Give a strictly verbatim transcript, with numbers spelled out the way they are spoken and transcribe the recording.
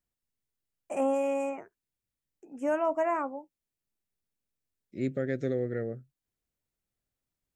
Eh, yo lo grabo ¿Y para qué te lo voy a grabar?